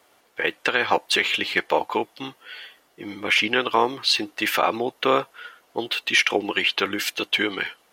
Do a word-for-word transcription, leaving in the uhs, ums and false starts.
Weitere hauptsächliche Baugruppen im Maschinenraum sind die Fahrmotor- und die Stromrichter-Lüftertürme.